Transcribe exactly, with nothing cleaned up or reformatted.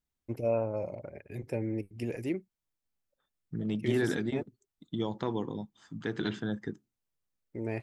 انت انت من الجيل القديم، من كبير الجيل في القديم. الستينات. يعتبر اه في بداية الألفينات كده. ماشي.